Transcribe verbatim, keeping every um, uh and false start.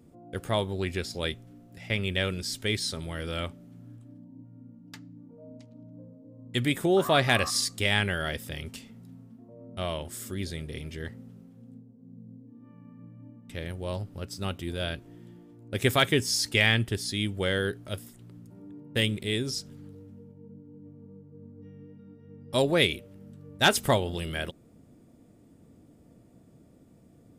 They're probably just, like, hanging out in space somewhere, though. It'd be cool if I had a scanner, I think. Oh, freezing danger. Okay, well, let's not do that. Like, if I could scan to see where a th thing is. Oh, wait. That's probably metal.